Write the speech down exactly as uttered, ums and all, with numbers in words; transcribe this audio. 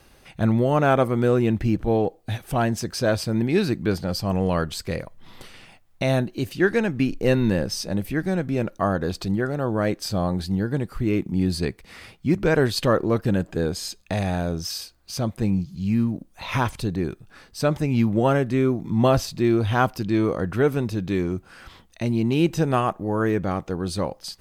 And one out of a million people find success in the music business on a large scale. And if you're going to be in this, and if you're going to be an artist, and you're going to write songs, and you're going to create music, you'd better start looking at this as something you have to do, something you want to do, must do, have to do, are driven to do, and you need to not worry about the results.